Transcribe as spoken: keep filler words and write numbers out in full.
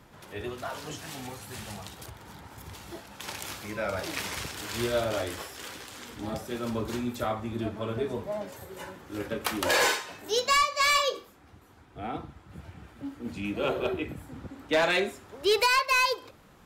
ये दाल मुश्किल मस्त एकदम जीरा राइस जीरा राइस मस्त एकदम बकरी की चाप दिख रही है ऊपर देखो लटक की जीरा राइस हाँ जीरा राइस क्या राइस जीरा राइस